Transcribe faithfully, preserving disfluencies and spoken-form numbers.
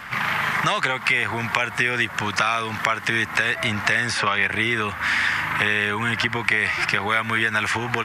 No, creo que fue un partido disputado, un partido intenso, aguerrido, eh, un equipo que, que juega muy bien al fútbol.